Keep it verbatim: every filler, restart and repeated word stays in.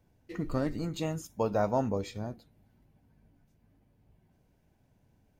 فکر می کنید این جنس با دوام باشد؟